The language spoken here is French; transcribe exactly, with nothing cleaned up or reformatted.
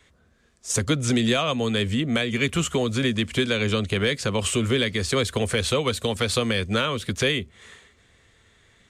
Ça coûte dix milliards, à mon avis. Malgré tout ce qu'ont dit les députés de la région de Québec, ça va soulever la question, est-ce qu'on fait ça ou est-ce qu'on fait ça maintenant? Est-ce que, tu sais...